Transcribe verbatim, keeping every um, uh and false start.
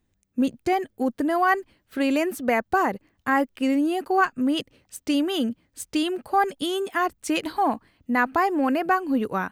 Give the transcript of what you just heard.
ᱢᱤᱫᱴᱟᱝ ᱩᱛᱱᱟᱹᱣᱟᱱ ᱯᱷᱨᱤᱞᱮᱱᱥ ᱵᱮᱯᱟᱨ ᱟᱨ ᱠᱤᱨᱤᱧᱤᱭᱟᱹ ᱠᱚᱣᱟᱜ ᱢᱤᱫ ᱥᱴᱤᱢᱤᱝ ᱴᱤᱢ ᱠᱷᱚᱱ ᱤᱧ ᱟᱨ ᱪᱮᱫ ᱦᱚᱸ ᱱᱟᱯᱟᱭ ᱢᱚᱱᱮ ᱵᱟᱝ ᱦᱩᱭᱩᱜᱼᱟ ᱾